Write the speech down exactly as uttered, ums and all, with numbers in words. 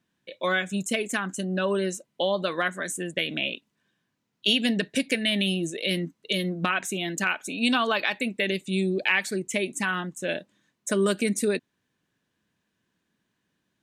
or if you take time to notice all the references they make, even the pickaninnies in, in Bopsy and Topsy, you know, like, I think that if you actually take time to, to look into it,